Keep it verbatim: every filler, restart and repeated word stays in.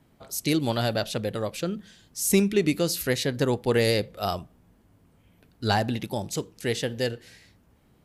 Still মনে হয় ব্যবসা বেটার অপশন, সিম্পলি বিকজ ফ্রেশারদের ওপরে লায়াবিলিটি কম। সো ফ্রেশারদের